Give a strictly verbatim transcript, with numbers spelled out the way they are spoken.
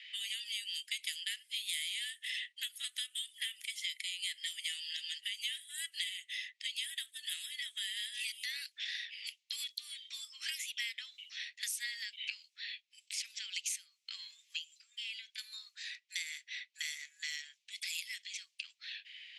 Giống như một cái trận đánh như vậy á, nó có tới bốn năm cái sự kiện gạch đầu dòng là mình phải nhớ hết nè. Tôi nhớ đâu có nổi đâu bà. Thiệt đó, tôi tôi tôi có khác gì bà đâu. Thật ra là kiểu trong giờ lịch sử ừ, mình cứ nghe Lưu Tâm Mơ mà mà mà tôi thấy là bây giờ kiểu